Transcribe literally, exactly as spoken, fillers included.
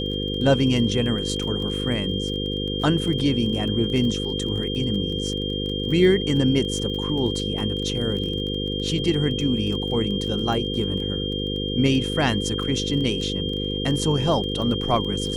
loving and generous toward her friends, unforgiving and revengeful to her enemies. Reared in the midst of cruelty and of charity, she did her duty according to the light given her, made France a Christian nation, and so helped on the progress of